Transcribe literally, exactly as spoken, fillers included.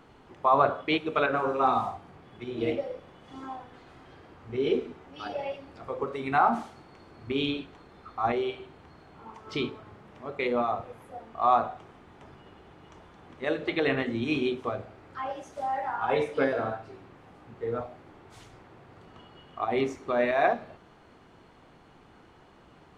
power P க்கு பதிலா என்ன கொடுக்கலாம் vi vi அப்ப கொடுத்தீங்கன்னா b i t ஓகேவா r electrical energy E equal I square I square R T ஓகேவா I square